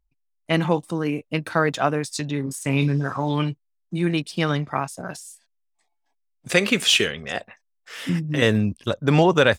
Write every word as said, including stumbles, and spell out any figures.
and hopefully encourage others to do the same in their own unique healing process. Thank you for sharing that. Mm-hmm. And the more that I